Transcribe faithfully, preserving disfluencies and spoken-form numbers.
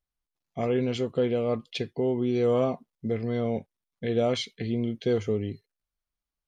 Arrain azoka iragartzeko bideoa Bermeoeraz egin dute osorik.